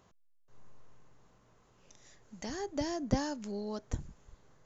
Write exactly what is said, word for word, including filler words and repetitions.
да да да вот